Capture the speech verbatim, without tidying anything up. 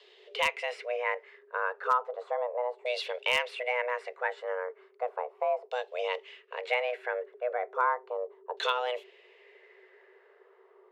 Texas, we had uh, Call to Discernment Ministries from Amsterdam ask a question on our Good Fight Facebook. We had uh, Jenny from Newbury Park and uh, Colin